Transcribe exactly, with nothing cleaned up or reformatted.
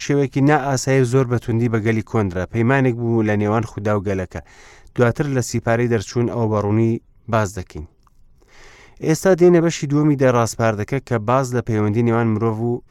شێوەیەکی نائاسایی زۆر بەتوندی بە گەلی کۆندرا پەیمانێک بوو لە نێوان خودا و گەلەکە. دواتر لە سیپارەی دەرچوون ئەوە بەڕوونی باز دەکەین. ئێستا دێنە بەشی دووەمی دەڕاستپاردەکە کە باز لە پەیوەندی نێوان مرۆڤ و